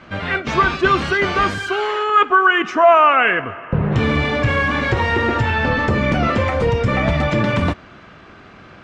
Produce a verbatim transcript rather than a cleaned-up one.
Introducing the Slippery Tribe!